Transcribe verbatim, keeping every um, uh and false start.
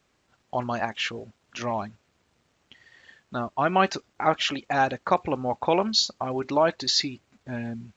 on my actual drawing. Now I might actually add a couple of more columns. I would like to see um,